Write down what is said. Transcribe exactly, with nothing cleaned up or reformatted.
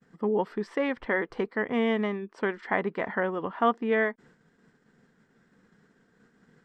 the wolf who saved her take her in and sort of try to get her a little healthier.